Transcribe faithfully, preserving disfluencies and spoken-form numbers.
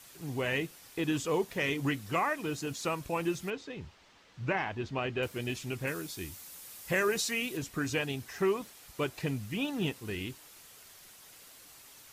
way, it is okay regardless if some point is missing. That is my definition of heresy. Heresy is presenting truth, but conveniently